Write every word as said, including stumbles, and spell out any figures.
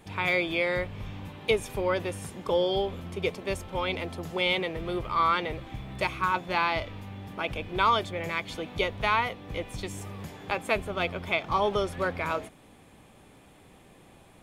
entire year is for this goal to get to this point and to win and to move on, and to have that like acknowledgement and actually get that, it's just that sense of like, okay, all those workouts,